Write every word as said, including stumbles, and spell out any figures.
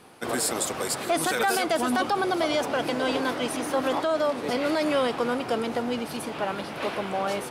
La crisis en nuestro país. Exactamente, se están tomando medidas para que no haya una crisis, sobre todo en un año económicamente muy difícil para México como es.